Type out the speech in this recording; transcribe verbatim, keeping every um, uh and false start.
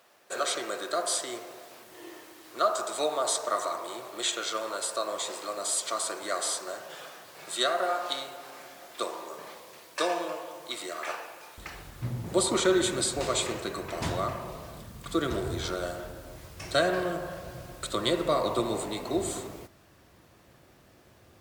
naszej medytacji nad dwoma sprawami. Myślę, że one staną się dla nas z czasem jasne. Wiara i dom. Dom i wiara. Bo słyszeliśmy słowa świętego Pawła, który mówi, że ten, kto nie dba o domowników,